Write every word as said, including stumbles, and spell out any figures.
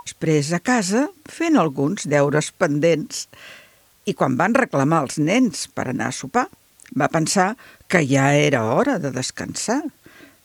Després a casa fent alguns deures pendents. I quan van reclamar els nens per anar a sopar, va pensar que ja era hora de descansar.